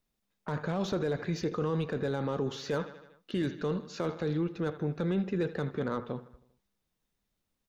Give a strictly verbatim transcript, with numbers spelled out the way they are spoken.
A causa della crisi economica della Marussia, Kilton salta gli ultimi appuntamenti del campionato.